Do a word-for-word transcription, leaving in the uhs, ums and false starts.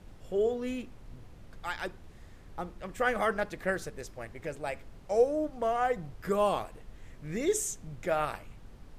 Holy, I, I I'm, I'm trying hard not to curse at this point because, like, oh my God, this guy